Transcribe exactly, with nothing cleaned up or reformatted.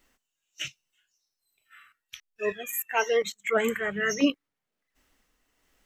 तो बस काव्यांश ड्राइंग कर रहा है अभी।